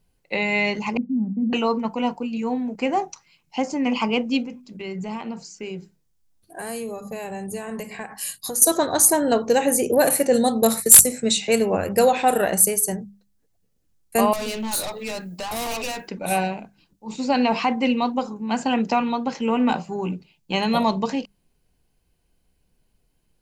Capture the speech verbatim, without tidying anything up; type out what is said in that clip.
آه، الحاجات المعتادة اللي هو بناكلها كل يوم وكده. بحس ان الحاجات دي بت- بتزهقنا في الصيف. ايوه فعلا دي عندك حق، خاصة اصلا لو تلاحظي وقفة المطبخ في الصيف مش حلوة، الجو حر اساسا. فانت اه يا نهار ابيض، ده اه حاجة بتبقى، خصوصا لو حد المطبخ مثلا بتاع المطبخ اللي هو المقفول. يعني انا مطبخي